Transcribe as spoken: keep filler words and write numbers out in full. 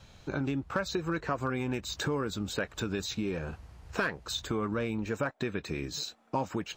and impressive recovery in its tourism sector this year, thanks to a range of activities, of which